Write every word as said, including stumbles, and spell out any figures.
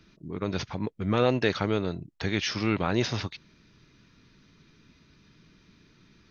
뭐 이런 데서 밥, 먹- 웬만한 데 가면은 되게 줄을 많이 서서